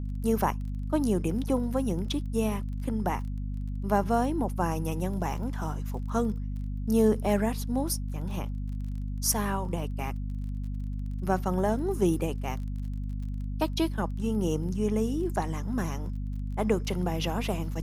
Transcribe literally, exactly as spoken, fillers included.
Như vậy, có nhiều điểm chung với những triết gia khinh bạc và với một vài nhà nhân bản thời phục hưng như Erasmus chẳng hạn. Sao Descartes và phần lớn vì Descartes, các triết học duy nghiệm, duy lý và lãng mạn đã được trình bày rõ ràng và